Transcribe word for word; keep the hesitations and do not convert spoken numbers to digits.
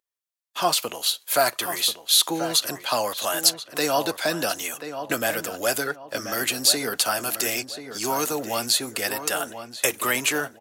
Hospitals, factories, Hospitals, schools, factories, and power plants, and they all depend on you. No matter the weather, emergency, or time of day, you're the ones who get it done. At Grainger,